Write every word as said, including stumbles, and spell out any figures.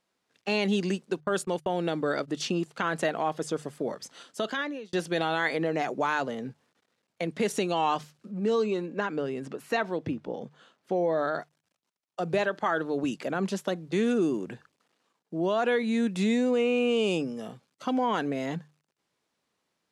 And he leaked the personal phone number of the chief content officer for Forbes. So Kanye's just been on our internet wilding and pissing off millions, not millions, but several people for a better part of a week. And I'm just like, dude, what are you doing? Come on, man.